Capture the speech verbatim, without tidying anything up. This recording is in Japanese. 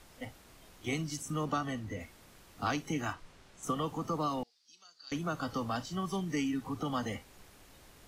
現実の場面で相手がその言葉を今か今かと待ち望んでいることまで